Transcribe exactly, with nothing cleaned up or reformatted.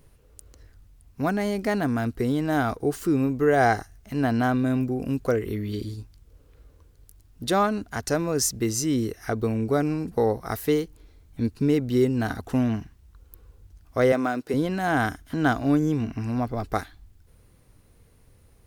Wɔn a wɔyɛ Ghana mampanyin a ofiri mu bere a Nana Mambu nkɔr awie yi. John Atta Mills bedzii abengua no wɔ afe mpem ebien na akron mu. Ɔyɛ mampanyin a na onyim nhoma papa.